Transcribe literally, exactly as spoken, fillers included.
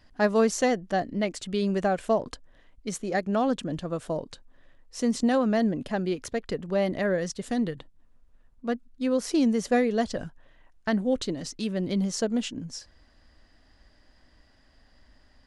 I have always said that next to being without fault is the acknowledgement of a fault, since no amendment can be expected where an error is defended. But you will see in this very letter an haughtiness even in his submissions.